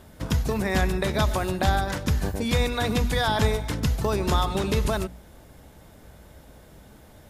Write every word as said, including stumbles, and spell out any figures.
तुम्हें अंडे का फंडा ये नहीं प्यारे कोई मामूली बन